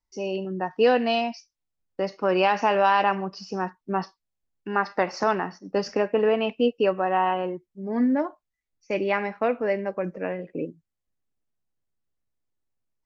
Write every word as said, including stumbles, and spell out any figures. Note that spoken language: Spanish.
inundaciones, entonces podría salvar a muchísimas más, más personas. Entonces creo que el beneficio para el mundo sería mejor pudiendo controlar el clima.